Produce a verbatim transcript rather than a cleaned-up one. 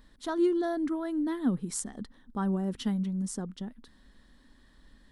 "Shall you learn drawing now?" he said, by way of changing the subject.